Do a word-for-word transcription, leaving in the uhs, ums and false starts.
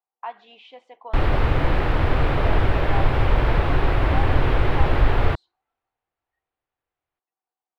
agisce secondo